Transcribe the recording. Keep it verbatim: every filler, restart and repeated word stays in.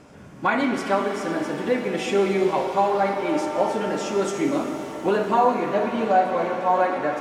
My name is Calvin Simmons, and today we're going to show you how Powerline Ace, also known as Sure Streamer, will empower your W D Livewire Powerline adapter.